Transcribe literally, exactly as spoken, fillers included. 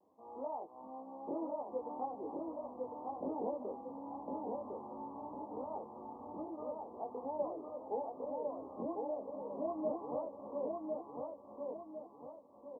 Left. Two left at the pocket. Two left at the pocket. Two hundred. Two hundred. Left. Three left at the wall. At the wall. One left. One left. One left. One left. One left.